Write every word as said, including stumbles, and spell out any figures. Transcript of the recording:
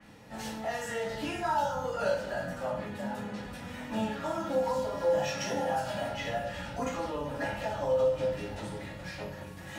Ez egy kiváló ötlet, kapitán. Mint hallgató gondolkodás generált menedzser, úgy gondolom, meg kell hallgatni a témhozó javaslatait.